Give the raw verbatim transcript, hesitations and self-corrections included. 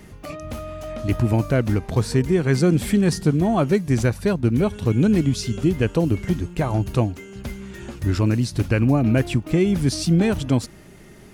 L'épouvantable procédé résonne funestement avec des affaires de meurtres non élucidés datant de plus de quarante ans. Le journaliste danois Matthew Cave s'immerge dans